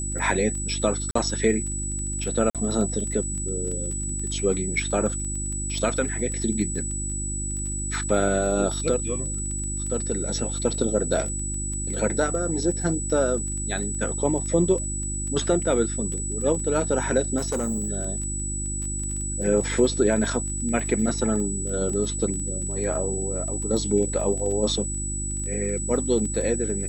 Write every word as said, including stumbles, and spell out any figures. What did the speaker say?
رحلات، مش هتعرف تطلع سفاري، مش هتعرف مثلا تركب بيتش واجي، مش هتعرف مش هتعرف تعمل حاجات كتير جدا. فاخترت اخترت للاسف اخترت الغردقه. الغردقه بقى ميزتها انت يعني انت اقامه في فندق، مستمتع بالفندق، ولو طلعت رحلات مثلا في وسط يعني خط مركب مثلا لوسط الميه او او جلاس بوت او غواصه، برضو انت قادر انك